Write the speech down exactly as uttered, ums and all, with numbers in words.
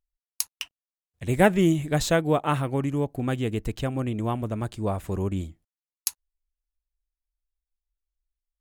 Rigathi Gachagua ahagũrirwo kumagia gĩtĩ kĩa mũnini wa mũthamaki wa bũrũri.